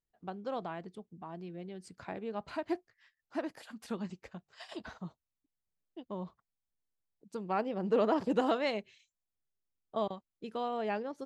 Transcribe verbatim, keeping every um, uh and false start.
만들어 놔야 돼, 조금 많이. 왜냐면 지금 갈비가 팔백, 팔백 그램 들어가니까. 어, 좀 많이 만들어 놔. 그 다음에, 어, 이거 양념